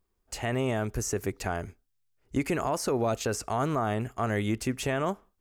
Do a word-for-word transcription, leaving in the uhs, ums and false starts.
ten a.m. Pacific Time. You can also watch us online on our YouTube channel,